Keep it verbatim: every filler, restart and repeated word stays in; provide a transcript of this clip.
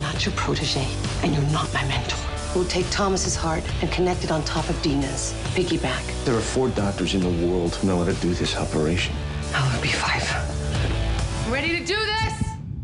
Not your protege, and you're not my mentor. We'll take Thomas's heart and connect it on top of Dina's. Piggyback. There are four doctors in the world who know how to do this operation. Now there'll be five. Ready to do this?